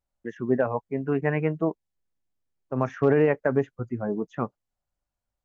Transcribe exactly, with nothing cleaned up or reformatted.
যে সুবিধা হোক, কিন্তু এখানে কিন্তু তোমার শরীরে একটা বেশ ক্ষতি হয়, বুঝছো?